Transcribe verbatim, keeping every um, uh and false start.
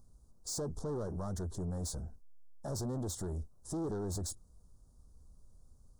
Said playwright Roger Q. Mason. As an industry, theater is experiencing